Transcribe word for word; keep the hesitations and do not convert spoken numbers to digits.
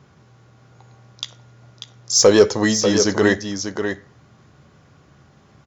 Совет, выйди из игры.